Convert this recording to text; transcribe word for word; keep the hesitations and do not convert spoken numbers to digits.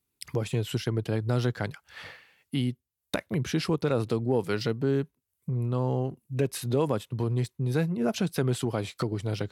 właśnie słyszymy te narzekania. I tak mi przyszło teraz do głowy, żeby no, decydować, bo nie, nie, nie zawsze chcemy słuchać kogoś narzekać.